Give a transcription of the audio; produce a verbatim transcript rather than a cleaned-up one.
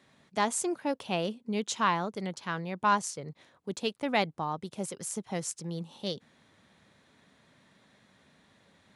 Thus, in croquet, no child in a town near Boston would take the red ball because it was supposed to mean hate.